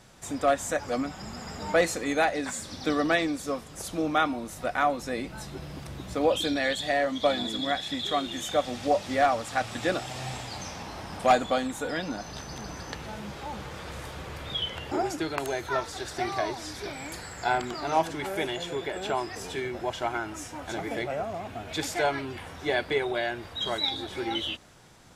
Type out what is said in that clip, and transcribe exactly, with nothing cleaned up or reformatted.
And dissect them, and basically that is the remains of small mammals that owls eat. So what's in there is hair and bones, and we're actually trying to discover what the owls had for dinner by the bones that are in there. We're still going to wear gloves just in case, um, and after we finish we'll get a chance to wash our hands and everything. Just um, yeah, be aware and try, because it's really easy.